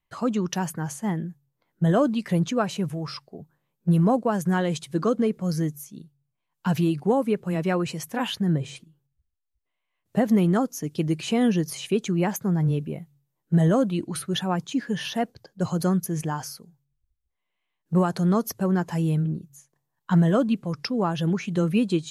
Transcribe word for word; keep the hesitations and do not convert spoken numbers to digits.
Nadchodził czas na sen. Melody kręciła się w łóżku. Nie mogła znaleźć wygodnej pozycji, a w jej głowie pojawiały się straszne myśli. Pewnej nocy, kiedy księżyc świecił jasno na niebie, Melody usłyszała cichy szept dochodzący z lasu. Była to noc pełna tajemnic, a Melody poczuła, że musi dowiedzieć